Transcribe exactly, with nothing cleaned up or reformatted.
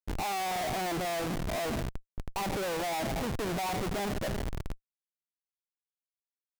uh, and are, are out there uh, pushing back against it.